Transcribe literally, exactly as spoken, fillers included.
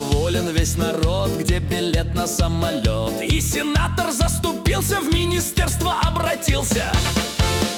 Волен весь народ, где билет на самолет. И сенатор заступился, в министерство обратился.